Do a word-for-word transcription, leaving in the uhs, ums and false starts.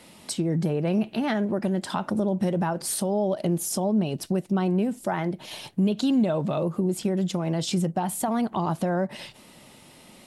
to your dating. And we're going to talk a little bit about soul and soulmates with my new friend, Nikki Novo, who is here to join us. She's a best-selling author.